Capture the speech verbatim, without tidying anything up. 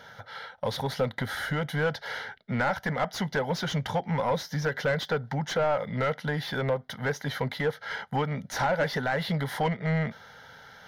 aus Russland geführt wird. Nach dem Abzug der russischen Truppen aus dieser Kleinstadt Bucha, nördlich, nordwestlich von Kiew, wurden zahlreiche Leichen gefunden.